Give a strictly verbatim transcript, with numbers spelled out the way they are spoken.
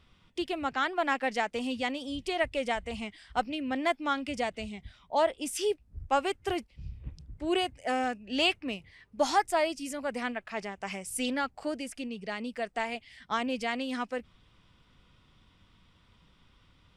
मिट्टी के मकान बनाकर जाते हैं, यानी ईंटें रख के जाते हैं, अपनी मन्नत मांग के जाते हैं। और इसी पवित्र पूरे लेक में बहुत सारी चीज़ों का ध्यान रखा जाता है। सेना खुद इसकी निगरानी करता है, आने जाने यहाँ पर